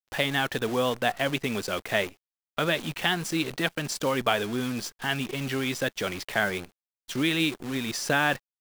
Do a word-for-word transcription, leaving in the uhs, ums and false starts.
paying out to the world that everything was okay. However, you can see a different story by the wounds and the injuries that Johnny's carrying. It's really, really sad,